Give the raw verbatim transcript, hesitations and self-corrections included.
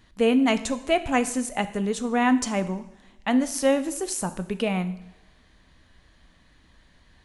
Then they took their places at the little round table, and the service of supper began.